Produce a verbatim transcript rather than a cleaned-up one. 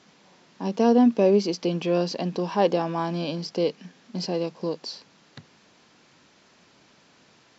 I tell them Paris is dangerous and to hide their money instead inside their clothes